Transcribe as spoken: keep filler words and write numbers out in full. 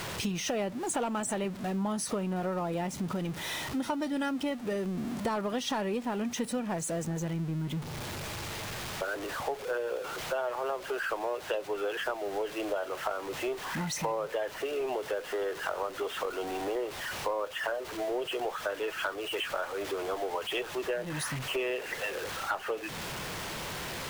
پیش، شاید مثلا مسئله ماسک و اینا رو رعایت میکنیم. میخوام بدونم که در واقع شرایط الان چطور هست از نظر این بیماری؟ بله خب در حال همطور شما در گزارش هم موازین برنامه فرمودین با در طی این مدت تقریبا دو سال و نیمه با چند موج مختلف همه کشورهای دنیا مواجه بودن که افراد